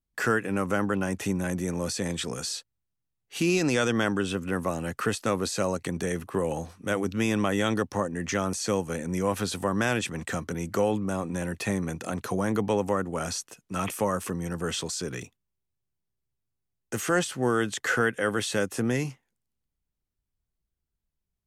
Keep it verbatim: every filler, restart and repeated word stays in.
Kurt in November nineteen ninety in Los Angeles. He and the other members of Nirvana, Chris Novoselic and Dave Grohl, met with me and my younger partner, John Silva, in the office of our management company, Gold Mountain Entertainment, on Cahuenga Boulevard West, not far from Universal City. The first words Kurt ever said to me,